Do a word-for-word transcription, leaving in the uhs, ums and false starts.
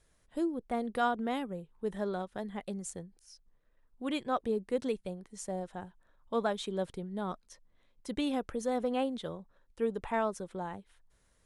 Who would then guard Mary with her love and her innocence? Would it not be a goodly thing to serve her, although she loved him not, to be her preserving angel through the perils of life,